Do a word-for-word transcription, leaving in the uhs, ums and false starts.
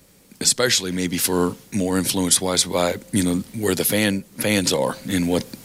especially maybe for more influence-wise by, you know, where the fan fans are and what